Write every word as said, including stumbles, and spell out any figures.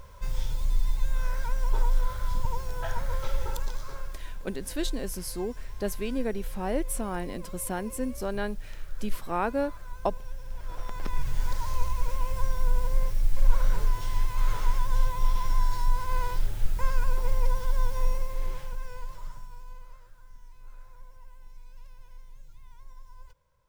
Und inzwischen ist es so, dass weniger die Fallzahlen interessant sind, sondern die Frage, ob